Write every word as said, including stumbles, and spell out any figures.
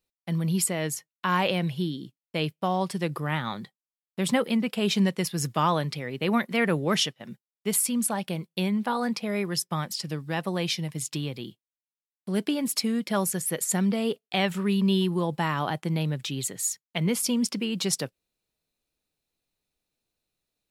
And when he says, I am he, they fall to the ground. There's no indication that this was voluntary. They weren't there to worship him. This seems like an involuntary response to the revelation of his deity. Philippians two tells us that someday every knee will bow at the name of Jesus. And this seems to be just a